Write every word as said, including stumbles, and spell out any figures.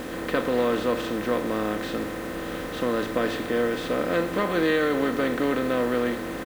capitalise off some drop marks and some of those basic areas. So, and probably the area we've been good and they'll really